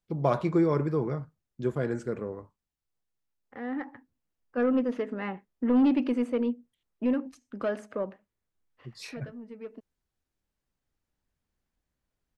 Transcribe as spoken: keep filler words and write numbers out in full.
तो बाकी कोई और भी तो होगा जो फाइनेंस कर रहा होगा। अह, करूंगी तो सिर्फ मैं, लूंगी भी किसी से नहीं। यू नो गर्ल्स प्रॉब्लम, अच्छा। मतलब मुझे भी अपने